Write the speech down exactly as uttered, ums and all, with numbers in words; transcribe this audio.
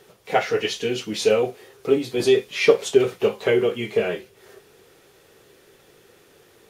cash registers we sell, please visit shop stuff dot co dot U K.